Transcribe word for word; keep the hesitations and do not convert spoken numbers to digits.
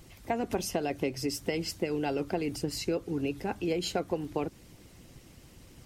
Cada parcel·la que existeix té una localització única i això comporta